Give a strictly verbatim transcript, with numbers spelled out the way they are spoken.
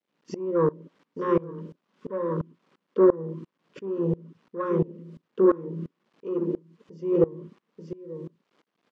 zero, nine, four, two, three, one, two, eight, zero, zero.